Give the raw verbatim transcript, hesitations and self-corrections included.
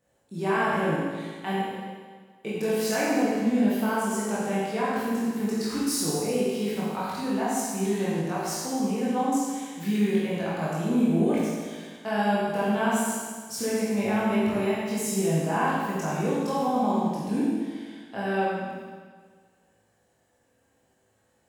jaren. En ik durf zeggen dat ik nu in een fase zit dat ik denk, ja, ik vind het, ik vind het goed zo. Hè. Ik geef nog acht uur les, vier uur in de dagschool Nederlands, vier uur in de academie Woord. Uh, daarnaast sluit ik mij aan bij projectjes hier en daar. Ik vind dat heel tof allemaal om te doen. Uh,